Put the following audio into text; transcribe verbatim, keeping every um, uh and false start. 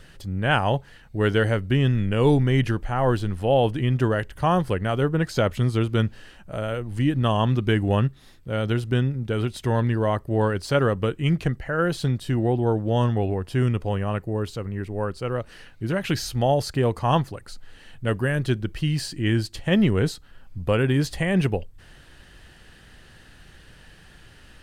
to now, where there have been no major powers involved in direct conflict. Now, there have been exceptions. There's been uh, Vietnam, the big one. Uh, there's been Desert Storm, the Iraq War, et cetera. But in comparison to World War One, World War Two, Napoleonic Wars, Seven Years' War, et cetera, these are actually small-scale conflicts. Now, granted, the peace is tenuous, but it is tangible.